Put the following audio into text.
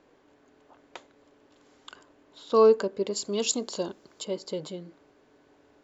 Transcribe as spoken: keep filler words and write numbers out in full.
сойка пересмешница часть один